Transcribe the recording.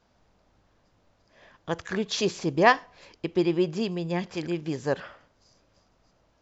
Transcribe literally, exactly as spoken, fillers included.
отключи себя и переведи меня телевизор